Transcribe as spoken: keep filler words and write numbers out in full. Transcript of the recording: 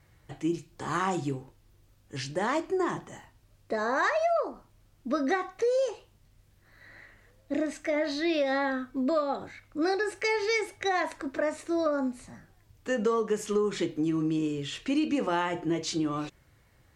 А ты Таю ждать надо. Таю? Богатырь? Расскажи, а, бабушка, ну расскажи сказку про солнце. Ты долго слушать не умеешь, перебивать начнешь.